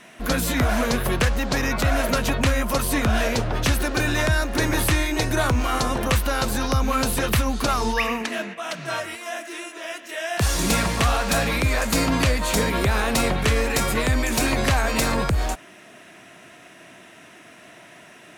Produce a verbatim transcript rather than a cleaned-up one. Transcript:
Красивых, видать не перетяни, значит мы форсили. Чистый бриллиант, примеси ни грамма. Просто взяла мое сердце, украла. Не подари один вечер. Не подари один вечер. Я не перед теми же гонял.